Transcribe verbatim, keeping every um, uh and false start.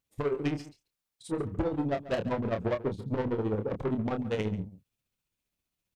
for at least sort of building up that moment of what was normally a, a pretty mundane